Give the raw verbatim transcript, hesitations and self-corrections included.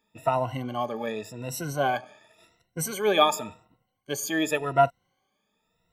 and follow him in all their ways. And this is uh, this is really awesome. This series that we're about to